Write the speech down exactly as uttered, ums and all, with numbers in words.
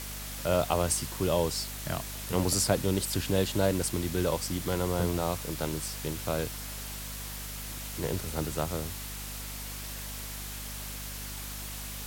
Äh, aber es sieht cool aus. Ja. Man muss es halt nur nicht zu schnell schneiden, dass man die Bilder auch sieht, meiner Meinung nach. Und dann ist es auf jeden Fall eine interessante Sache.